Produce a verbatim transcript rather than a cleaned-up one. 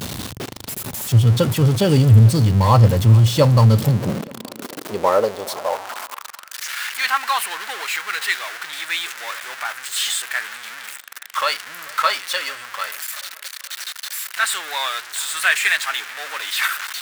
就是这就是这个英雄自己拿起来就是相当的痛苦，你玩了你就知道了。因为他们告诉我，如果我学会了这个，我跟你一 v 一，我有百分之七十概率能赢你。可以，嗯，可以，这个英雄可以。但是我只是在训练场里摸过了一下。